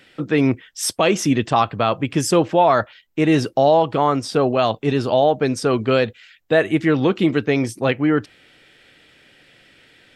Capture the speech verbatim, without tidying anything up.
something spicy to talk about, because so far it has all gone so well. It has all been so good that if you're looking for things like we were